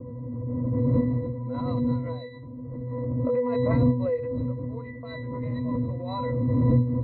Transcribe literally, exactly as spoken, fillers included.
No, not right. Look at my paddle blade. It's at a forty-five degree angle to the water.